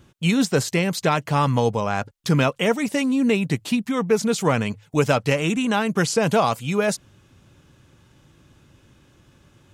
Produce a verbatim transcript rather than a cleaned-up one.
Use the Stamps dot com mobile app to mail everything you need to keep your business running with up to eighty-nine percent off U S